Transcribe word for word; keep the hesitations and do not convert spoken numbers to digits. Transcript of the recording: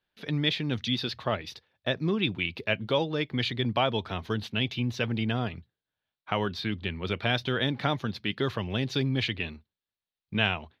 and Mission of Jesus Christ at Moody Week at Gull Lake, Michigan Bible Conference nineteen seventy-nine. Howard Sugden was a pastor and conference speaker from Lansing, Michigan. Now,